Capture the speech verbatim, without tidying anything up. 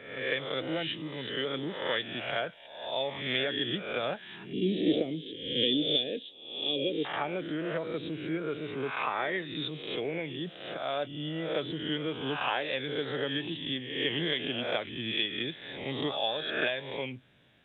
hat, auch mehr Gewitter insgesamt weltweit. Aber das kann natürlich auch dazu führen, dass es lokal Disruptionen gibt, die dazu führen, dass lokal eventuell sogar wirklich die geringere Gewitteraktivität ist und durch Ausbleiben von